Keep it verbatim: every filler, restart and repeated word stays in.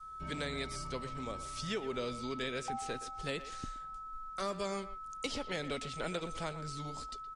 Ich bin dann jetzt, glaube ich, Nummer vier oder so, der das jetzt let's playt. Aber ich habe mir einen deutlich anderen Plan gesucht